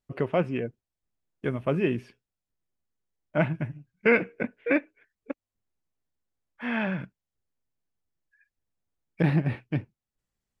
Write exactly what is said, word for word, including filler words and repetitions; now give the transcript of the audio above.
O que eu fazia. Eu não fazia isso.